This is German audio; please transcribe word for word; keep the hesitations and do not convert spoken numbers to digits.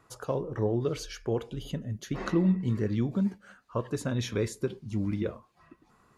Pascal Rollers sportlichen Entwicklung in der Jugend hatte seine Schwester Julia.